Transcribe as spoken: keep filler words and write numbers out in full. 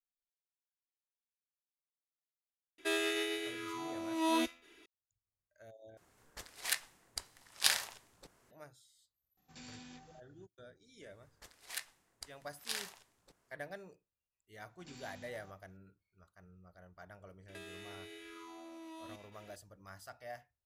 Kalau di sini ya, Mas, eee Mas, berjualan juga, iya, Mas. Yang pasti kadang kan ya aku juga ada ya makan makan makanan Padang kalau misalnya di rumah orang rumah nggak sempet masak ya.